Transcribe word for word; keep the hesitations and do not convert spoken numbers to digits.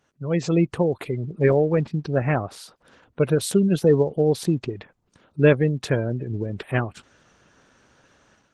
Noisily talking, they all went into the house, but as soon as they were all seated, Levin turned and went out.